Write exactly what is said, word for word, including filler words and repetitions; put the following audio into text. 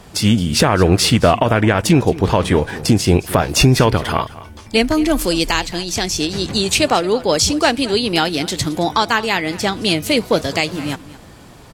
及以下容器的澳大利亚进口葡萄酒进行反倾销调查。联邦政府已达成一项协议，以确保如果新冠病毒疫苗研制成功，澳大利亚人将免费获得该疫苗。